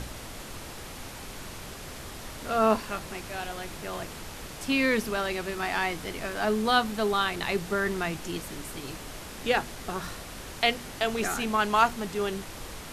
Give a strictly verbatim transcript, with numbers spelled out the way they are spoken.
Oh, oh my god, I like feel like tears welling up in my eyes. I love the line, I burn my decency. Yeah. Ugh. And and we god. see Mon Mothma doing